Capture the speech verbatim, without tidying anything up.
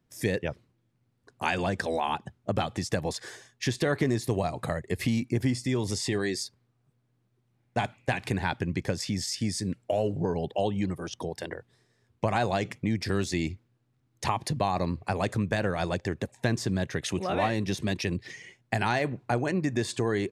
fit. Yep. I like a lot about these Devils. Shesterkin is the wild card. If he if he steals a series, that that can happen because he's he's an all world, all universe goaltender. But I like New Jersey top to bottom. I like them better. I like their defensive metrics, which Love Ryan it. just mentioned. And I I went and did this story